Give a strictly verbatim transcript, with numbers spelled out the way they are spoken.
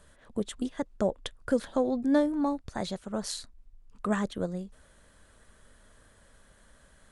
which we had thought could hold no more pleasure for us. Gradually,